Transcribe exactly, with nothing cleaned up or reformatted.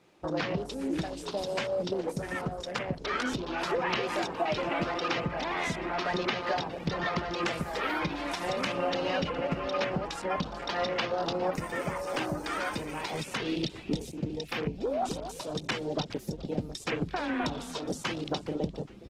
So good, I can forget my sleep. So receive, I can make it.